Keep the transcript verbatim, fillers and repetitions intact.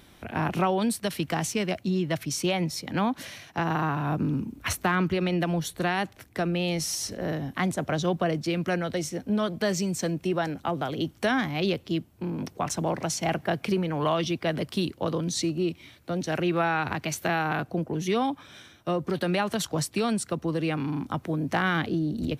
raons d'eficàcia i d'eficiència. Està àmpliament demostrat que més anys de presó, per exemple, no desincentiven el delicte, i aquí qualsevol recerca criminològica d'aquí o d'on sigui arriba a aquesta conclusió, però també altres qüestions que podríem apuntar, i aquí